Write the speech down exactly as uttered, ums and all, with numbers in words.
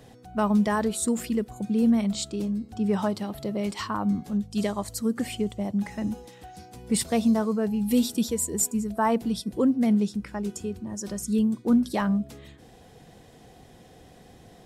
warum dadurch so viele Probleme entstehen, die wir heute auf der Welt haben und die darauf zurückgeführt werden können. Wir sprechen darüber, wie wichtig es ist, diese weiblichen und männlichen Qualitäten, also das Yin und Yang,